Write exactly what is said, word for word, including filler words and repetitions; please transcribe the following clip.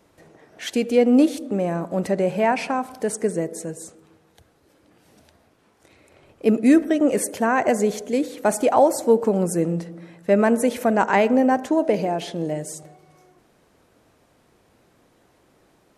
steht ihr nicht mehr unter der Herrschaft des Gesetzes. Im Übrigen ist klar ersichtlich, was die Auswirkungen sind, wenn man sich von der eigenen Natur beherrschen lässt.